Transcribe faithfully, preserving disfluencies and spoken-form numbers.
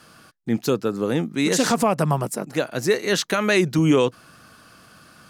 למצוא את הדברים. שחפרת מה מצאת. אז יש כמה עדויות,